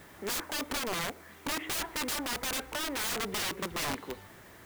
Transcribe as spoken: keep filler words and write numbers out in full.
Na contramão, e o chassi da moto era clonado de outro veículo.